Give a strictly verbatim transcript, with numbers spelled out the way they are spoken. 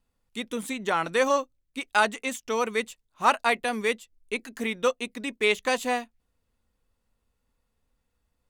ਕੀ ਤੁਸੀਂ ਜਾਣਦੇ ਹੋ ਕਿ ਅੱਜ ਇਸ ਸਟੋਰ ਵਿੱਚ ਹਰ ਆਈਟਮ ਵਿੱਚ ਇੱਕ ਖ਼ਰੀਦੋ ਇੱਕ ਦੀ ਪੇਸ਼ਕਸ਼ ਹੈ?